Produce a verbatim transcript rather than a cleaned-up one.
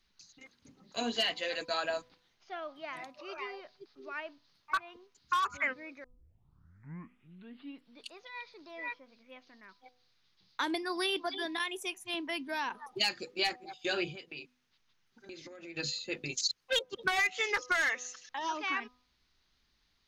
What was that, Joe Delgado? So, yeah, G G vibe thing is very dr- Is there actually damage physics, yes or no? I'm in the lead with the ninety-six game big draft. Yeah, yeah, Joey hit me. He's Georgie just hit me. Merch in the first. Okay. okay.